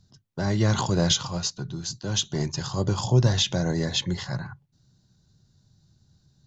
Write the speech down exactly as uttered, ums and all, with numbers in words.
و اگر خودش خواست و دوست داشت به انتخاب خودش برایش میخرم.